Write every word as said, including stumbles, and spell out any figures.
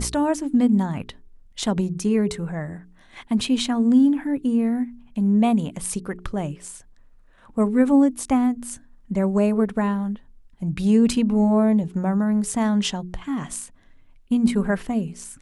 Stars of midnight shall be dear to her, and she shall lean her ear in many a secret place, where rivulets dance their wayward round, and beauty born of murmuring sound shall pass into her face.